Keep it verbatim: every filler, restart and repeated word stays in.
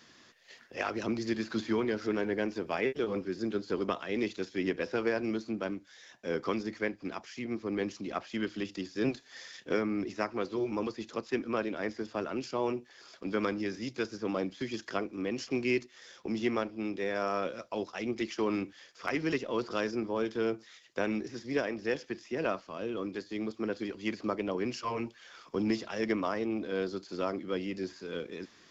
Ja, wir haben diese Diskussion ja schon eine ganze Weile und wir sind uns darüber einig, dass wir hier besser werden müssen beim äh, konsequenten Abschieben von Menschen, die abschiebepflichtig sind. Ähm, ich sage mal so, man muss sich trotzdem immer den Einzelfall anschauen. Und wenn man hier sieht, dass es um einen psychisch kranken Menschen geht, um jemanden, der auch eigentlich schon freiwillig ausreisen wollte, dann ist es wieder ein sehr spezieller Fall und deswegen muss man natürlich auch jedes Mal genau hinschauen und nicht allgemein äh, sozusagen über jedes äh,